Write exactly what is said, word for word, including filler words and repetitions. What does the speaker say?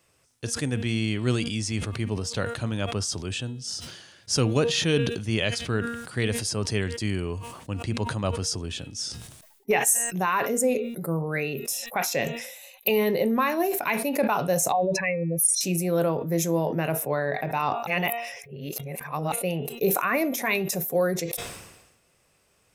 it's going to be really easy for people to start coming up with solutions. So what should the expert creative facilitator do when people come up with solutions? Yes, that is a great question. And in my life, I think about this all the time in this cheesy little visual metaphor about, and I think if I am trying to forge a